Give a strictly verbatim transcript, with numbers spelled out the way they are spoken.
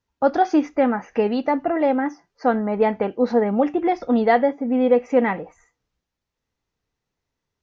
Otros sistemas que evitan problemas son mediante el uso de múltiples unidades bidireccionales.